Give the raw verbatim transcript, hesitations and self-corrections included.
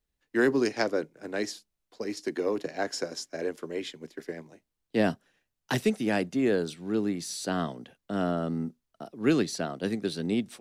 you're able to have a, a nice place to go to access that information with your family. Yeah. I think the idea is really sound, um, uh, really sound. I think there's a need for